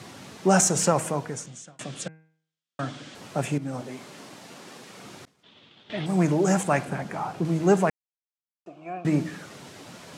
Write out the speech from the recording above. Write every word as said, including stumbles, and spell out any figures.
Less of self-focus and self-obsession, more of humility. And when we live like that, God, when we live like the unity